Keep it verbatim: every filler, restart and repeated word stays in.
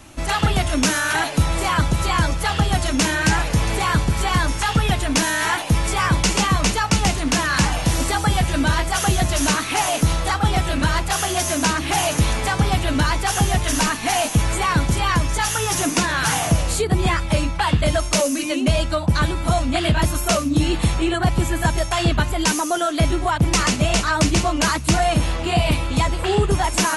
ဒီလိုပဲဖြစ်စစပြတိုင်းရင်ဘာဖြစ်လာမှမလို့လဲလူဘွားကနာနဲ့အောင်ဒီဘငါကျွေးကဲရတဲ့ဦးတို့က